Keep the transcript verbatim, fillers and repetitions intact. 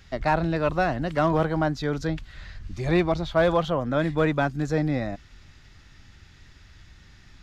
कारणले गर्दा हैन गाउँघरका मान्छेहरू चाहिँ धेरै वर्ष सय वर्ष भन्दा पनि बढी बाँच्ने चाहिँ नि